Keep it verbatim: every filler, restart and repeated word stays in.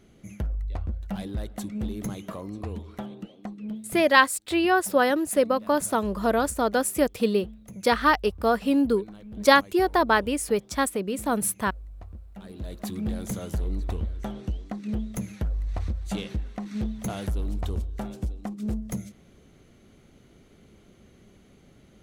I like to play my Congo. से राष्ट्रीय स्वयंसेवक संघर सदस्य थिले, जहा एक हिंदू जातीयतावादी स्वेच्छासेवी संस्था। I like to dance azonto. Yeah, azonto.